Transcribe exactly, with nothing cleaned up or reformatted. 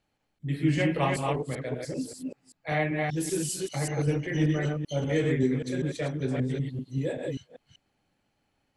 diffusion transport mechanisms. And this is I have presented in my earlier video lecture, which I am presenting here.